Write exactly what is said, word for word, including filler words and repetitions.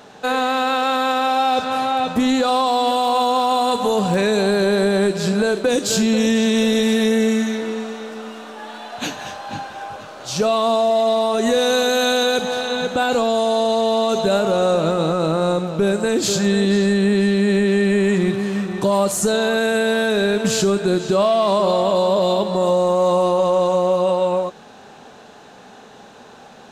بیا و هجله بچین جای برادرم بنشین قاسم شده داماد